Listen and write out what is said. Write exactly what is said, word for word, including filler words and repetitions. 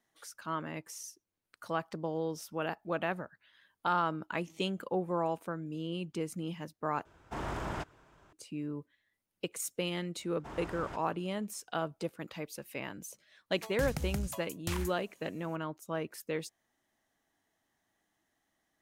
comics, collectibles, what, whatever. Um, I think overall for me, Disney has brought to expand to a bigger audience of different types of fans. Like there are things that you like that no one else likes. There's